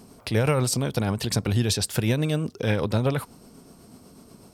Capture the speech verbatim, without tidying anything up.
rörelserna utan även till exempel Hyresgästföreningen och den relationen